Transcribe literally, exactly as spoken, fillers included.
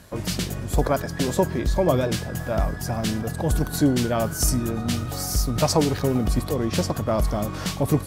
სოკრატეს ფილოსოფიის ხო მაგალითად და ძალიან კონსტრუქციული რაღაც დასავლური ხელოვნების ისტორიის შესახებ რაღაც კონსტრუქციული